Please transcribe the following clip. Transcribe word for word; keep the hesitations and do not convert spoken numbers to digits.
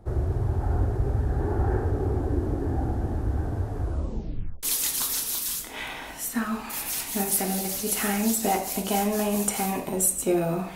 So, I've said it a few times, but again, my intent is to